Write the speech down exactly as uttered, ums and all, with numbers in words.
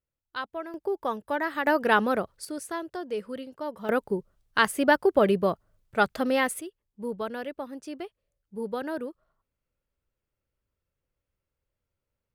ଆପଣଙ୍କୁ କଙ୍କଡ଼ାହାଡ଼ ଗ୍ରାମର ସୁଶାନ୍ତ ଦେହୁରୀଙ୍କ ଘରକୁ ଆସିବାକୁ ପଡ଼ିବ । ପ୍ରଥମେ ଆସି ଭୁବନରେ ପହଞ୍ଚିବେ, ଭୁବନରୁ